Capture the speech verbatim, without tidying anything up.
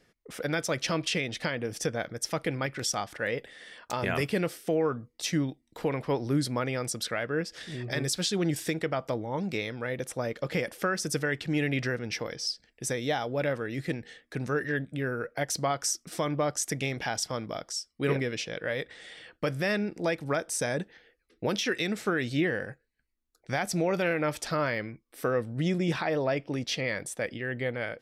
and that's like chump change kind of to them. It's fucking Microsoft, right? Um, yeah. They can afford to quote unquote lose money on subscribers. Mm-hmm. And especially when you think about the long game, right? It's like, okay, at first it's a very community driven choice to say, yeah, whatever, you can convert your, your Xbox fun bucks to Game Pass fun bucks. We don't yeah. give a shit, right? But then like Rhett said, once you're in for a year, that's more than enough time for a really high likely chance that you're gonna